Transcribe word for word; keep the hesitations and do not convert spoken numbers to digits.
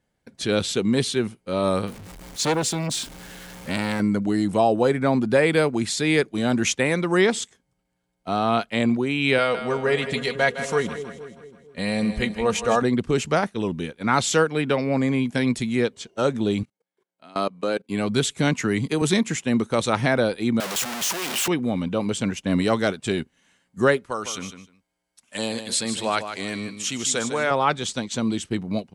to submissive uh, citizens, and we've all waited on the data. We see it. We understand the risk, uh, and we, uh, we're ready to get back to freedom. And people are starting to push back a little bit. And I certainly don't want anything to get ugly. Uh, but, you know, this country, it was interesting because I had an email, this sweet, sweet woman, don't misunderstand me. Y'all got it too. Great person. And it seems like, and she was saying, well, I just think some of these people won't